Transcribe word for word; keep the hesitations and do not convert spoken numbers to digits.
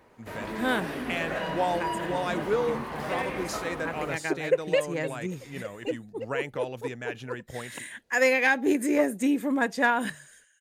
Huh. And while while I will probably say that on a standalone, like, you know, if you rank all of the imaginary points, I think I got P T S D from my child.